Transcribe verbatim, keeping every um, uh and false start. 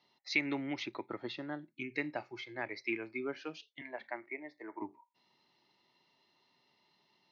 Siendo un músico profesional, intenta fusionar estilos diversos en las canciones del grupo.